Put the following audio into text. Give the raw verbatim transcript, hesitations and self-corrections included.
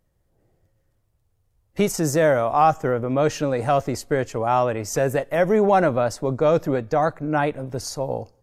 Pete Scazzero, author of Emotionally Healthy Spirituality, says that every one of us will go through a dark night of the soul.